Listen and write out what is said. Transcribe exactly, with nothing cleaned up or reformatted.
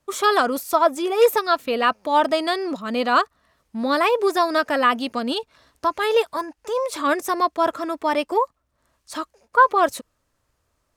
कौशलहरू सजिलैसँग फेला पर्दैनन् भनेर मलाई बुझाउनका लागि पनि तपाईँले अन्तिम क्षणसम्म पर्खनुपरेको? छक्क पर्छु।